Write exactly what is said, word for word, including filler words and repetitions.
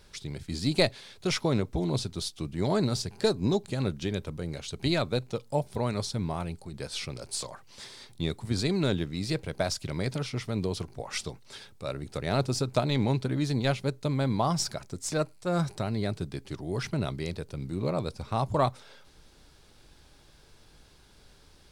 ushtime fizike, të shkojnë në punë ose të studiojnë nëse këtë nuk janë në gjendje të bëjnë nga shtëpia dhe të ofrojnë ose marrin kujdes shëndetësor. Një kufizim në lëvizje prej pesë kilometrash është vendosur po ashtu. Për viktorianët që tani mund të lëvizin jashtë vetëm me maska, të cilat tani janë të detyrueshme në ambiente të mbyllura dhe të hapura,